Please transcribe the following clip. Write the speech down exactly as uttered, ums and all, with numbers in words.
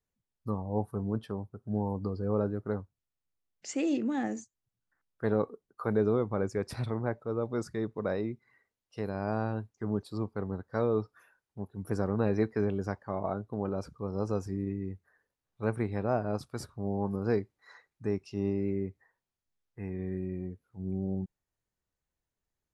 No, fue mucho, fue como doce horas yo creo. Sí, más. Pero con eso me pareció echar una cosa pues que hay por ahí, que era que muchos supermercados como que empezaron a decir que se les acababan como las cosas así refrigeradas, pues como no sé, de que eh, como